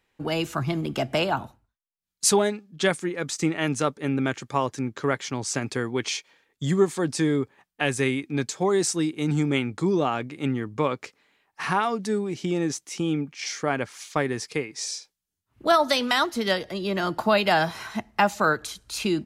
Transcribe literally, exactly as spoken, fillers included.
way for him to get bail. So when Jeffrey Epstein ends up in the Metropolitan Correctional Center, which you referred to as a notoriously inhumane gulag in your book, how do he and his team try to fight his case? Well, they mounted a, you know, quite a effort to